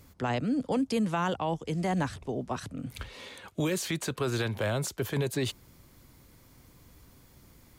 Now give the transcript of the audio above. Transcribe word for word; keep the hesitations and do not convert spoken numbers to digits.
bleiben und den Wal auch in der Nacht beobachten. U S-Vizepräsident Vance befindet sich